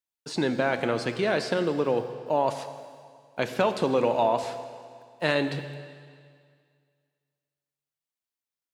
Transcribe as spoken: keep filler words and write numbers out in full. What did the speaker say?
listening back, and I was like, yeah, I sound a little off. I felt a little off. And